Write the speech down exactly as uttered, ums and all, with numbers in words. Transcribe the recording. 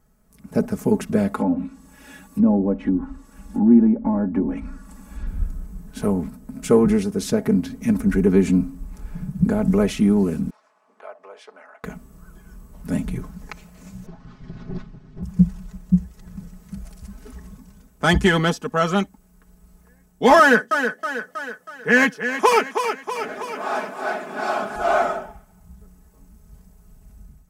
that the folks back home know what you really are doing. So, soldiers of the second Infantry Division, God bless you and God bless America. Thank you. Thank you, Mister President. Warriors! Pitch! Hut! Hut! Hut!